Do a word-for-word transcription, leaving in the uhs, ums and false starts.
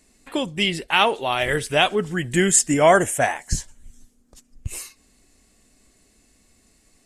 these outliers, that would reduce the artifacts.